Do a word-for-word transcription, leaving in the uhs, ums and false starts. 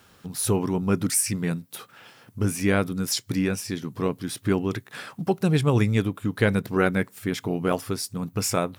sobre o amadurecimento, baseado nas experiências do próprio Spielberg, um pouco na mesma linha do que o Kenneth Branagh fez com o Belfast no ano passado,